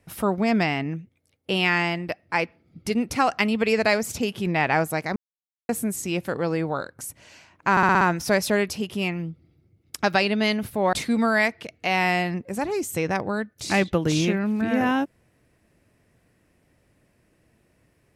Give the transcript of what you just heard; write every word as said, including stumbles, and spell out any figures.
for women. And I didn't tell anybody that I was taking it. I was like, I'm going to this and see if it really works. Um, so I started taking a vitamin for turmeric, and is that how you say that word? I believe. Turmeric? Yeah.